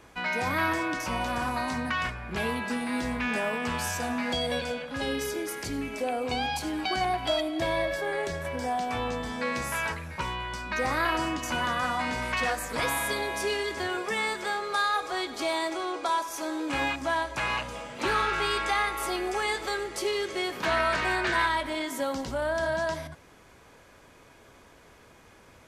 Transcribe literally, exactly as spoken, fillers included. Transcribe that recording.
Downtown, maybe you know some little places to go to where they never close. Downtown, just listen to the rhythm of a gentle bossa nova. You'll be dancing with them too before the night is over.